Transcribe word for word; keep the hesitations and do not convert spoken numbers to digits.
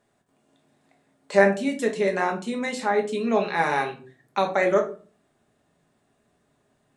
แทนที่จะเทน้ำที่ไม่ใช้ทิ้งลงอ่างเอาไปรด